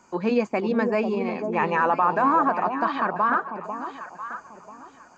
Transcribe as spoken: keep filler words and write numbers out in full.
وهي سليمة زي يعني على بعضها هتقطعها أربعة.